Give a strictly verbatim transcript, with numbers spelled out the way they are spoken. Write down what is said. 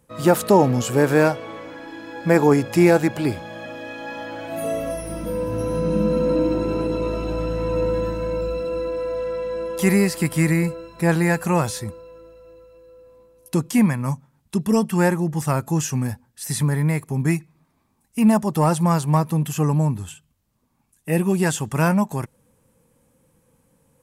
Γι' αυτό όμως βέβαια με γοητεία διπλή. Κυρίες και κύριοι, καλή ακρόαση. Το κείμενο του πρώτου έργου που θα ακούσουμε στη σημερινή εκπομπή είναι από το Άσμα Ασμάτων του Σολομόντος. Έργο για σοπράνο κορ...